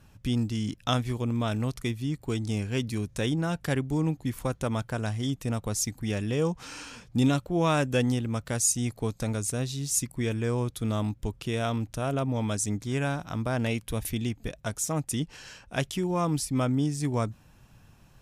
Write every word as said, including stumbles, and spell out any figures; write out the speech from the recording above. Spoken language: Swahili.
Pindi Environnement Notre Vie kwenye Radio Taina. Karibuni kuifuata makala hii tena kwa siku ya leo. Ninakuwa Daniel Makasi kwa utangazaji. Siku ya leo tunampokea mtaalamu wa mazingira ambaye anaitwa Philippe Aksanti, akiwa msimamizi wa